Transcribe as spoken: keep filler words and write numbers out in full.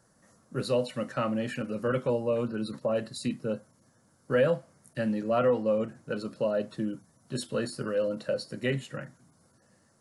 results from a combination of the vertical load that is applied to seat the rail and the lateral load that is applied to displace the rail and test the gauge strength.